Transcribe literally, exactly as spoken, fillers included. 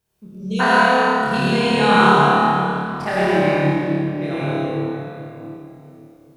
Yeah, he may um tell you, you know,